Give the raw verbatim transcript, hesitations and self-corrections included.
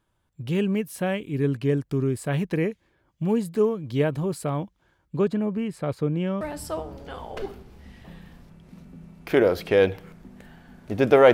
ᱜᱮᱞᱢᱤᱛᱥᱟᱭ ᱤᱨᱟᱹᱞᱜᱮᱞ ᱛᱩᱨᱩᱭ ᱥᱟᱹᱦᱤᱛ ᱨᱮ ᱢᱩᱭᱤᱡᱽ ᱫᱚ ᱜᱤᱭᱟᱹᱫᱷᱚ ᱥᱟᱣ ᱜᱚᱡᱱᱚᱵᱤ ᱥᱟᱥᱚᱱᱤᱭᱟᱹ